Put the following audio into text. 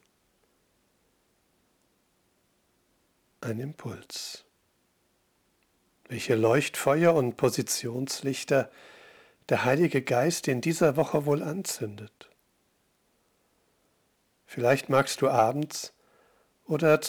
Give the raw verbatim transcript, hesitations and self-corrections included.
Ein Impuls. Welche Leuchtfeuer und Positionslichter der Heilige Geist in dieser Woche wohl anzündet. Vielleicht magst du abends oder